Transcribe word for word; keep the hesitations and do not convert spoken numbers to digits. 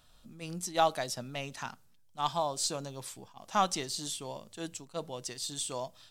名字要改成 Meta， 然后是有那个符号。他有解释说，就是祖克伯解释说，